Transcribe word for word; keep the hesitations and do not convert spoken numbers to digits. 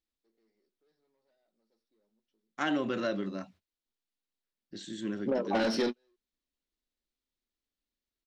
Ah, no, verdad, verdad. Eso sí es un efecto Claro, tenaz. haciendo